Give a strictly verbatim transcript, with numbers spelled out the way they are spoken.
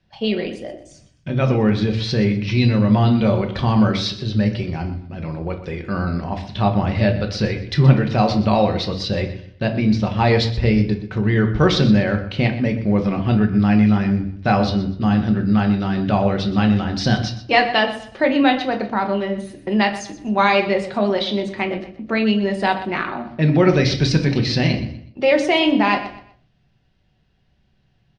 pay raises. In other words, if, say, Gina Raimondo at Commerce is making, I'm, I don't know what they earn off the top of my head, but say two hundred thousand dollars, let's say, that means the highest paid career person there can't make more than one hundred ninety-nine thousand nine hundred ninety-nine dollars and ninety-nine cents. Yep, that's pretty much what the problem is. And that's why this coalition is kind of bringing this up now. And what are they specifically saying? They're saying that